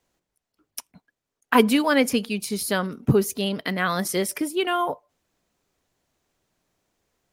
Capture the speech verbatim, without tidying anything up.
I do want to take you to some post-game analysis because, you know,